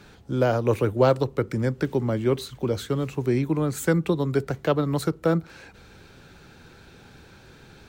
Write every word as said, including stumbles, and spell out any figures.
la, los resguardos pertinentes con mayor circulación en sus vehículos en el centro, donde estas cámaras no se están